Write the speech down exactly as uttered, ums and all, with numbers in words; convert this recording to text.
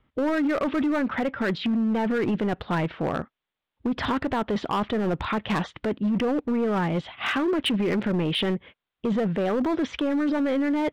Or you're overdue on credit cards you never even applied for. We talk about this often on the podcast, but you don't realize how much of your information is available to scammers on the internet